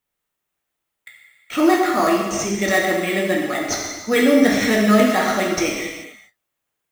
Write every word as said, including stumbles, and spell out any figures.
Rhwng y coed sydd gydag ymyl y fynwent, gwelwn ddyffrynnoedd a choedydd.